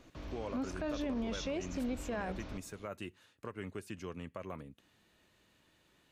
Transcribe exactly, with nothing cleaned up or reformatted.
Ну скажи мне, шесть или пять? Ритmi serrati proprio in questi giorni in Parlamento.